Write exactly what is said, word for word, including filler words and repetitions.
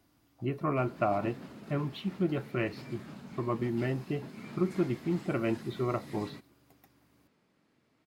Dietro l'altare è un ciclo di affreschi, probabilmente frutto di più interventi sovrapposti.